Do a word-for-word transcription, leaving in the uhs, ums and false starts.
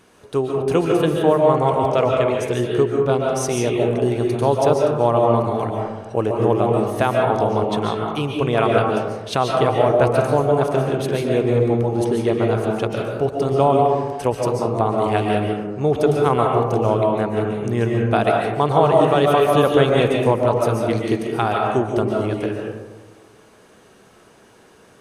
Otroligt fin form, man har åtta raka vinster i kuppen, C L och ligan totalt sett, bara man har hållit nollan i fem av de matcherna. Imponerande. Schalke har bättre formen efter den usla inledningen på Bundesliga, men är fortsatt ett bottenlag trots att man vann i helgen mot ett annat bottenlag, nämligen Nürnberg. Man har i varje fall fyra poäng ner till kvalplatsen, vilket är goda nyheter.